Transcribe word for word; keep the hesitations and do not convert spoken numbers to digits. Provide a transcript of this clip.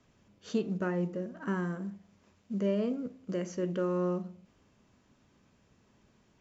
hit by the ah then there's a door